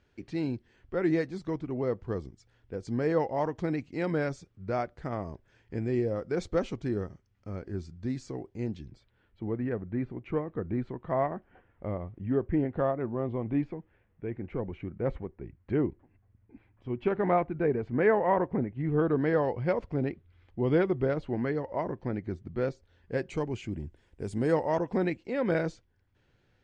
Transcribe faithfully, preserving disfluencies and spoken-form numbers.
eighteen. Better yet, just go to the web presence. That's Mayo Auto Clinic M S dot com. And they, uh, their specialty uh, uh, is diesel engines. So whether you have a diesel truck or diesel car, uh, European car that runs on diesel, they can troubleshoot it. That's what they do. So check them out today. That's Mayo Auto Clinic. You heard of Mayo Health Clinic. Well, they're the best. Well, Mayo Auto Clinic is the best at troubleshooting. That's Mayo Auto Clinic M S